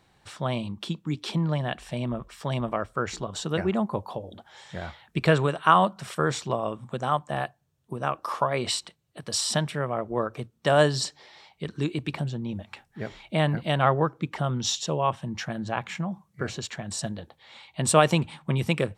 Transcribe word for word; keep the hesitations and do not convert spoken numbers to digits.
flame, keep rekindling that flame of, flame of our first love so that yeah. we don't go cold. Yeah. Because without the first love, without that, without Christ at the center of our work, it does, it it becomes anemic. Yep. And yep. and our work becomes so often transactional versus yep. transcendent. And so I think when you think of